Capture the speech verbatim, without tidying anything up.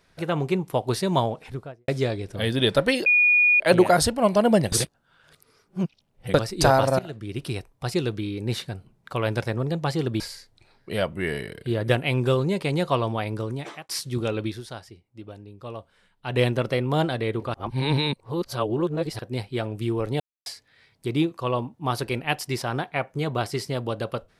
Kita mungkin fokusnya mau edukasi aja gitu. Nah, itu dia. Tapi edukasi ya. Penontonnya banyak sih. Hmm. Ya, pasti, ya, pasti lebih dikit. Pasti lebih niche kan. Kalau entertainment kan pasti lebih. Iya, iya, iya. Ya, dan angle-nya kayaknya kalau mau angle-nya ads juga lebih susah sih dibanding kalau ada entertainment, ada edukasi. Saulu nggak kisahnya yang viewernya. Jadi kalau masukin ads di sana, app-nya basisnya buat dapat